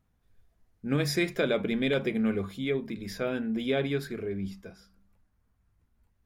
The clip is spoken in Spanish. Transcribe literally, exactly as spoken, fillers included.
No es esta la primera tecnología utilizada en diarios y revistas.